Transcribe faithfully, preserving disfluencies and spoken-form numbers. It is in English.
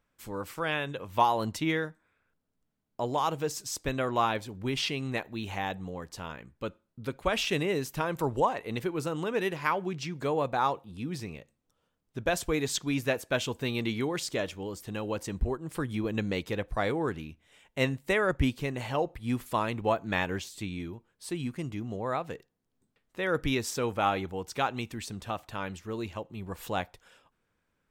for a friend, volunteer. A lot of us spend our lives wishing that we had more time. But the question is, time for what? And if it was unlimited, how would you go about using it? The best way to squeeze that special thing into your schedule is to know what's important for you and to make it a priority. And therapy can help you find what matters to you so you can do more of it. Therapy is so valuable. It's gotten me through some tough times, really helped me reflect